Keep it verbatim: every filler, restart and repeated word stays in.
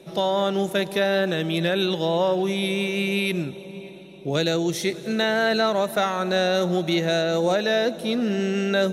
الشيطان فكان من الغاوين ولو شئنا لرفعناه بها ولكنه